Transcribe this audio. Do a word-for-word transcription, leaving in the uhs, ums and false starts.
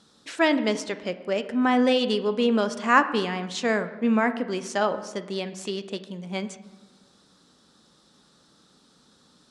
"Friend Mister Pickwick, my lady will be most happy, I am sure, remarkably so," said the M C, taking the hint.